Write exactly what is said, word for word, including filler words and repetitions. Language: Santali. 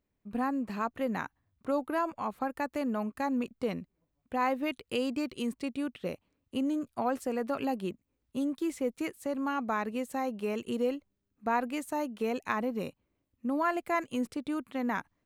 ᱵᱷᱨᱟᱱ ᱫᱷᱟᱯ ᱨᱮᱱᱟᱜ ᱯᱨᱳᱜᱨᱟᱢ ᱚᱯᱷᱟᱨ ᱠᱟᱛᱮ ᱱᱚᱝᱠᱟᱱ ᱢᱤᱫᱴᱟᱝ ᱯᱨᱟᱭᱣᱮᱴᱼᱮᱰᱮᱰ ᱤᱱᱥᱴᱤᱴᱤᱭᱩᱴ ᱨᱮ ᱤᱧᱤᱧ ᱚᱞ ᱥᱮᱞᱮᱫᱚᱜ ᱞᱟᱹᱜᱤᱫ, ᱤᱧ ᱠᱤ ᱥᱮᱪᱮᱫ ᱥᱮᱨᱢᱟ ᱵᱟᱨᱜᱮᱥᱟᱭ ᱜᱮᱞ ᱤᱨᱟᱹᱞ ᱵᱟᱨᱜᱮᱥᱟᱭ ᱜᱮᱞ ᱟᱨᱮ ᱨᱮ ᱱᱚᱣᱟ ᱞᱮᱠᱟᱱ ᱤᱱᱥᱴᱤᱴᱤᱭᱩᱴ ᱨᱮᱱᱟᱜ